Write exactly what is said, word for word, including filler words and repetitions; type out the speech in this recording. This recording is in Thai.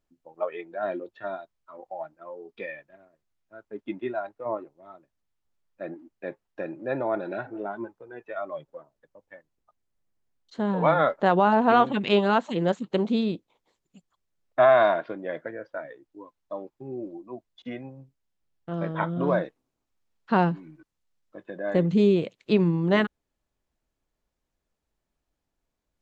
ของเราเองได้รสชาติเอาอ่อนเอาแก่ได้ถ้าไปกินที่ร้านก็อย่างว่าแหละแต่แต่แต่แน่นอนอ่ะนะร้านมันก็น่าจะอร่อยกว่าแต่ก็แพงใช่แต่ว่าแต่ว่าถ้าเราทำเองแล้วใส่เนื้อสัตว์เต็มที่อ่าส่วนใหญ่ก็จะใส่พวกเต้าหู้ลูกชิ้นอ่ใส่ผักด้วยาค่ะอืมก็จะได้เต็มที่อิ่มแน่นอน